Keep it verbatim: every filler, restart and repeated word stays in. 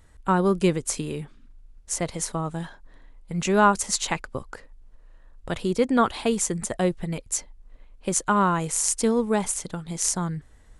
"I will give it to you," said his father, and drew out his cheque-book. But he did not hasten to open it. His eyes still rested on his son.